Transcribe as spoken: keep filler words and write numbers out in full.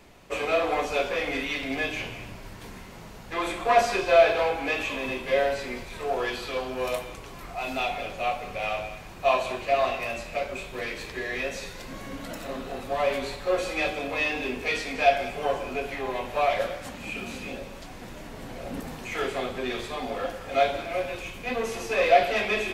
Another one's that thing that you even mentioned. It was requested that I don't mention any embarrassing stories, so uh, I'm not going to talk about Officer Callahan's pepper spray experience, or, or why he was cursing at the wind and pacing back and forth as if he were on fire. You should have seen it. I'm sure it's on a video somewhere. And I, I needless to say, I can't mention